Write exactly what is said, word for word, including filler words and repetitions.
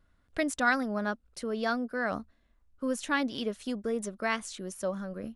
Prince Darling went up to a young girl who was trying to eat a few blades of grass. She was so hungry.